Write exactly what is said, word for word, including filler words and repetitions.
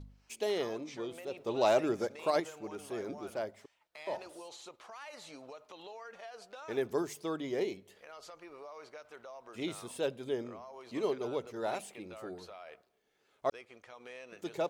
Stand was that the ladder that Christ would ascend was actually cross. And it will surprise you what the Lord has done. And in verse thirty-eight, you know, some people have always got their daubers Jesus down. Said to them, you don't know what you're asking for. Are they can come in and the cup